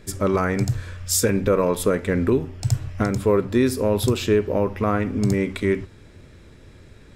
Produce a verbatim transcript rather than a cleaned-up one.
align center also I can do. And for this also shape outline, make it